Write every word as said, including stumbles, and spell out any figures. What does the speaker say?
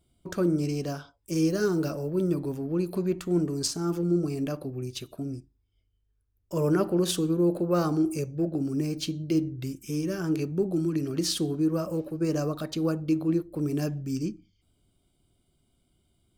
Butonnyerera era nga obunnyogovu buli ku bitundu nsanvu mu mwenda ku buli kikumi. Olunaku lusuubirwa okubaamu ebbugumu n'ekiddedde era ng'ebbugumu lino lisuubirwa okubeera wakati wa ddiguli kkumi na bbiri